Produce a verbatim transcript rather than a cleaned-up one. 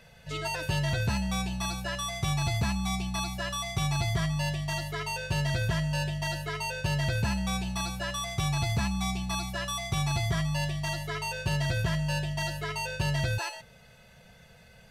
Dino tá senta no saco, senta no saco, senta no saco, senta no saco, senta no saco, senta no saco, senta no saco, senta no saco, senta no saco, senta no saco, senta no saco, senta no saco, senta no saco, senta no saco, senta no saco, senta no saco, senta no saco.